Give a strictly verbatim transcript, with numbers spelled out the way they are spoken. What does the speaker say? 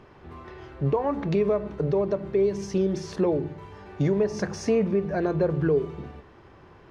Don't give up though the pace seems slow. You may succeed with another blow.